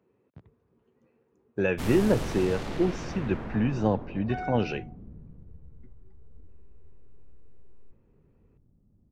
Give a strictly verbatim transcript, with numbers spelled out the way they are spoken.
La ville attire aussi de plus en plus d'étrangers.